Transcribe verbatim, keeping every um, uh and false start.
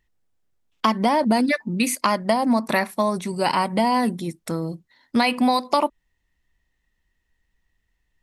Ada banyak bis ada, mau travel juga ada gitu. Naik motor